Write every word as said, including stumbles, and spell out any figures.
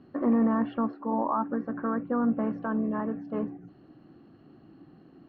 The International School offers a curriculum based on United States